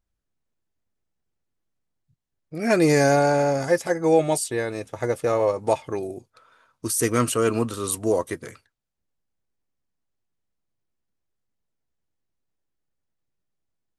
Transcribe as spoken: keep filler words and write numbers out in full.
يعني آه، عايز حاجة جوه مصر، يعني في حاجة فيها بحر و... واستجمام شوية لمدة أسبوع كده يعني.